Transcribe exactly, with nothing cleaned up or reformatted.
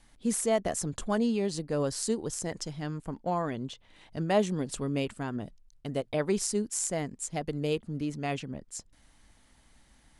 He said that some twenty years ago a suit was sent to him from Orange and measurements were made from it, and that every suit since had been made from these measurements.